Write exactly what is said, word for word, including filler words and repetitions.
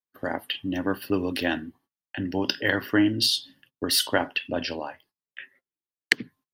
The aircraft never flew again, and both airframes were scrapped by July.